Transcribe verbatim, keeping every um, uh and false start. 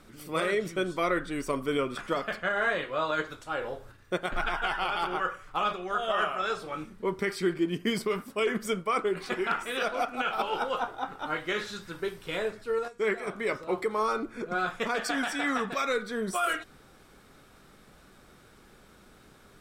Flames and butter juice on Video Destruct. All right, well, there's the title. I don't have to work, I don't have to work uh, hard for this one. What picture can you use with flames and butter juice? I don't know. I guess just a big canister of that There's going to be a so. Pokemon. Uh, I choose you, butter juice. Butter